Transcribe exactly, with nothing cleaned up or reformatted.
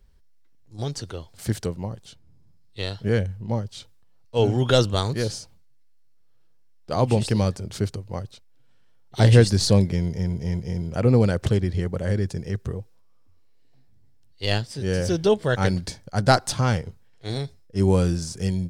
months ago. Fifth of March. Yeah. Yeah, March. Oh, yeah. Ruger's Bounce. Yes. The album came out on the fifth of March. I heard this song in, in in in I don't know when I played it here, but I heard it in April. Yeah, it's a, yeah. it's a dope record. And at that time, mm-hmm. it was in